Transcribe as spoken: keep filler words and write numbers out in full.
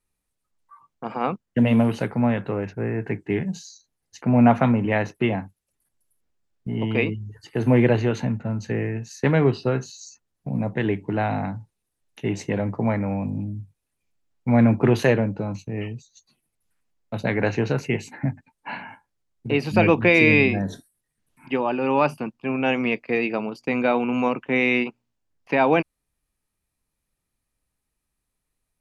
Ajá. A mí me gusta como de todo eso de detectives. Es como una familia espía Ok. y es muy graciosa, entonces sí me gustó. Es una película que hicieron como en un, como en un crucero, entonces, o sea, graciosa sí es. Eso es No es algo muy chilena que eso. yo valoro bastante en un anime, que digamos tenga un humor que sea bueno.